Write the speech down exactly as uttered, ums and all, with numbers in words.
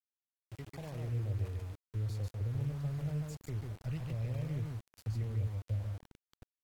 上からやるまでおよそ子供の考えつくありとあらゆる素地をやった。